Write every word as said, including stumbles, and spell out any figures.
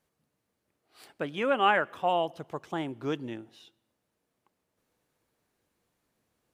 But you and I are called to proclaim good news.